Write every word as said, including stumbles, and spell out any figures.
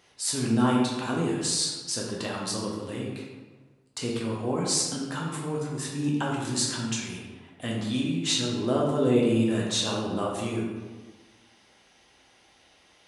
Sir Knight Peleus, said the damsel of the lake, take your horse and come forth with me out of this country, and ye shall love a lady that shall love you.